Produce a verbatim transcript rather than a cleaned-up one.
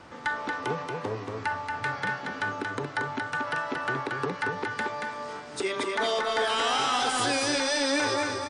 जिनको प्यास